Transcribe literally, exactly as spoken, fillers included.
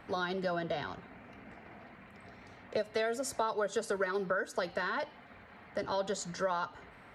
line going down. If there's a spot where it's just a round burst like that, then I'll just drop